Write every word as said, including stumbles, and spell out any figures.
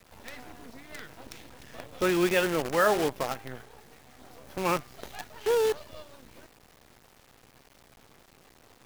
Look, we got a werewolf out here. Come on.